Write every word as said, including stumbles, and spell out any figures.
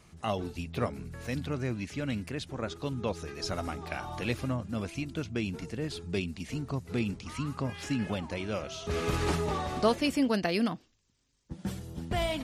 Auditrom, Centro de Audición en Crespo Rascón doce de Salamanca. Teléfono novecientos veintitrés veinticinco veinticinco cincuenta y dos. doce y cincuenta y uno.